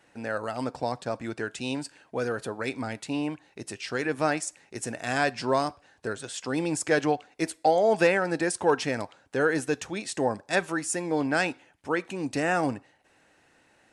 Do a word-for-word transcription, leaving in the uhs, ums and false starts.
And they're around the clock to help you with their teams, whether it's a Rate My Team, it's a trade advice, it's an ad drop, there's a streaming schedule. It's all there in the Discord channel. There is the tweet storm every single night breaking down